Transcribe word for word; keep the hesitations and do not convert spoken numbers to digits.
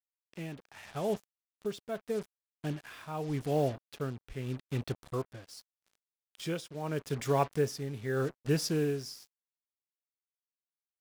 and health perspective and how we've all turned pain into purpose. Just wanted to drop this in here. This is